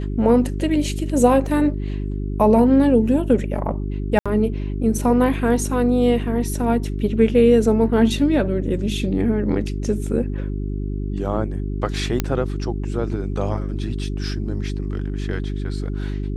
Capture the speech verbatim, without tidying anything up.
Mantıklı bir ilişkide zaten alanlar oluyordur ya. Yani insanlar her saniye, her saat birbirleriyle zaman harcamıyordur diye düşünüyorum açıkçası. Yani bak şey tarafı çok güzel dedin. Daha önce hiç düşünmemiştim böyle bir şey açıkçası.